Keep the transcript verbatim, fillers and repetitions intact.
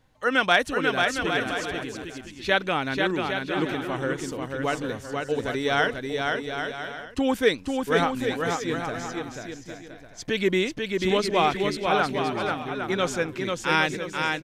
Remember, I told you that she had gone and the room looking for her son who was left out of the yard. Two things were happening at the same time. Spiggy B, she was walking along, innocent, and